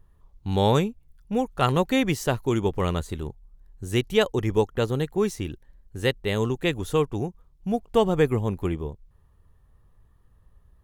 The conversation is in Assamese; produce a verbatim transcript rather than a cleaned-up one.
মই মোৰ কাণকেই বিশ্বাস কৰিব পৰা নাছিলো যেতিয়া অধিবক্তাজনে কৈছিল যে তেওঁলোকে গোচৰটো মুক্তভাৱে গ্ৰহণ কৰিব।